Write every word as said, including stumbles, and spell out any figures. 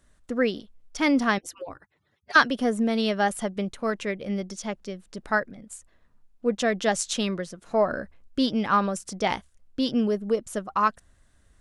Three, ten times more. Not because many of us have been tortured in the detective departments, which are just chambers of horror, beaten almost to death, beaten with whips of ox.